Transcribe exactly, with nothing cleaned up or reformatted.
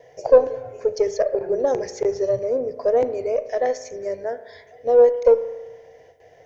ko kugeza ubu nta masezerano y'imikoranire arasinyana n'abategarugori